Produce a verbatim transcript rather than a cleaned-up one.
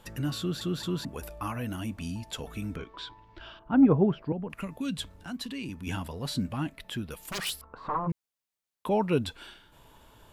in association with R N I B Talking Books. I'm your host, Robert Kirkwood, and today we have a listen back to the first song recorded